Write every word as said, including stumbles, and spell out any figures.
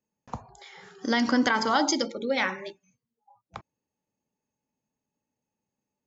L'ho incontrato oggi dopo due anni.